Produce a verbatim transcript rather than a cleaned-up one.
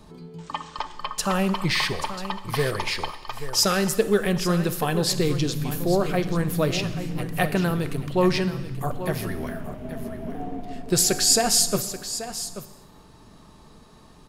Time is short, very short. Signs that we're entering the final stages before hyperinflation and economic implosion are everywhere. The success of success of